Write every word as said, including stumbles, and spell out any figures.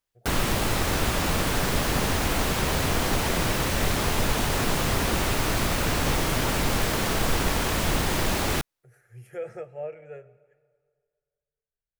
Ya harbiden.